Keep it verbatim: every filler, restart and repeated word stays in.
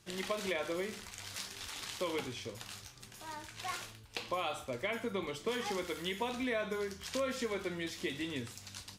Не подглядывай. Что вытащил? Паста. Паста. Как ты думаешь, что еще в этом? Не подглядывай. Что еще в этом мешке, Денис?